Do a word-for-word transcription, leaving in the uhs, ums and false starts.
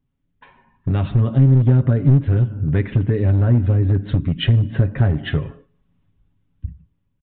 Nach nur einem Jahr bei Inter wechselte er leihweise zu Vicenza Calcio.